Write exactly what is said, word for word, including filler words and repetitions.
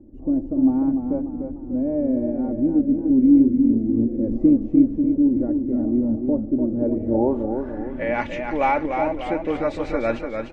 com essa marca, né, a vinda de turismo é, científico, já que tem ali um forte turismo religioso, é, articulado com os setores da sociedade.